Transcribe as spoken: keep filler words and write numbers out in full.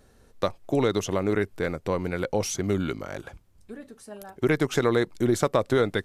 kuljetusalan yrittäjänä toimineelle Ossi Myllymäelle. Yrityksellä? Yrityksellä oli yli sata työntekijää.